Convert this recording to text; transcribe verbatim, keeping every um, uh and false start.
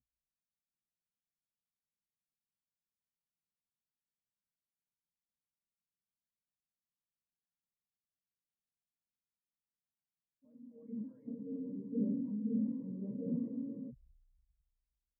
one forty-nine.